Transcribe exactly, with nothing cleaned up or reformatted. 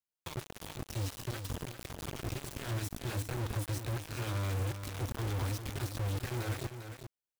investi la stessa professione, la